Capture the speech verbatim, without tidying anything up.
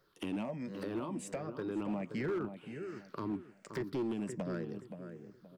And I'm and I'm stopping, and I'm like, you're I'm fifteen minutes behind it.